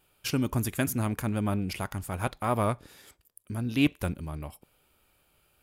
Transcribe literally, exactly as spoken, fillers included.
schlimme Konsequenzen haben kann, wenn man einen Schlaganfall hat, aber man lebt dann immer noch.